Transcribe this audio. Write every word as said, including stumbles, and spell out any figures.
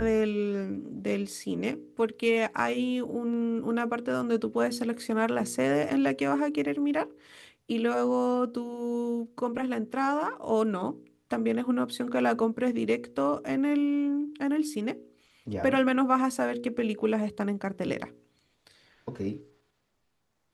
del, del cine, porque hay un- una parte donde tú puedes seleccionar la sede en la que vas a querer mirar y luego tú compras la entrada o no. También es una opción que la compres directo en el, en el cine, pero Ya, al menos vas a saber qué películas están en cartelera. ok.